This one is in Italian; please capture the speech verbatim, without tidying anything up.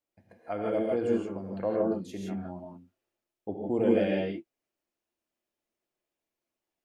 Aveva preso il controllo del Cinnamon, oppure lei